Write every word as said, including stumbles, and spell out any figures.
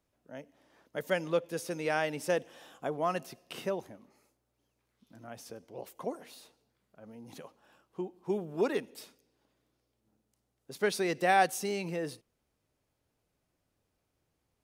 right? My friend looked us in the eye and he said, I wanted to kill him. And I said, well, of course. I mean, you know, who, who wouldn't? Especially a dad seeing his